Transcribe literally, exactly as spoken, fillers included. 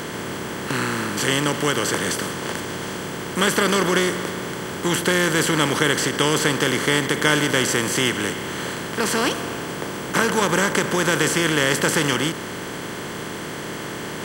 Sí, no puedo hacer esto. Maestra Norbury, usted es una mujer exitosa, inteligente, cálida y sensible. ¿Lo soy? Algo habrá que pueda decirle a esta señorita.